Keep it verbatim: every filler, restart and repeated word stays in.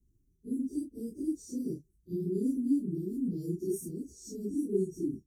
इनके पैतृक शहर एनेर में मैन मैरी के साथ शादी हुई थी।